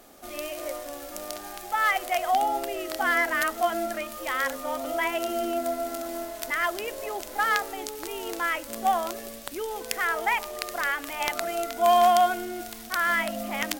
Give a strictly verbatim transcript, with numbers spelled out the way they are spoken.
By the only for a hundred years of life. Now if you promise me, my son, you collect from everyone. I can